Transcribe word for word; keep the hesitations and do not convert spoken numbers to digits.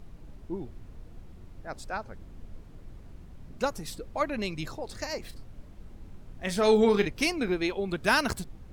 Oeh. Ja, het staat er. Dat is de ordening die God geeft. En zo horen de kinderen weer onderdanig te